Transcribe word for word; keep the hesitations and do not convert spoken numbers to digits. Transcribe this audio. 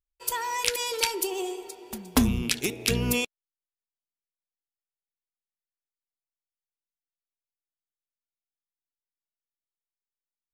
इतनी